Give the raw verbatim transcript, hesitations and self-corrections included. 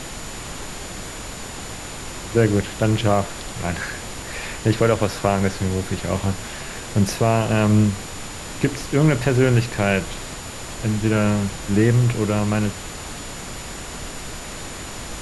Sehr gut, dann scharf. Nein. Ich wollte auch was fragen, deswegen rufe ich auch an. Und zwar, ähm, gibt es irgendeine Persönlichkeit, entweder lebend oder meine